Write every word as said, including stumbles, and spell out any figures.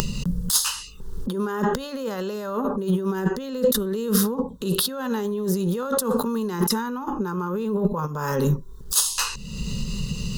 Jumapili ya leo ni Jumapili tulivu ikiwa na nyuzi joto kumi na tano na mawingu kwa mbali.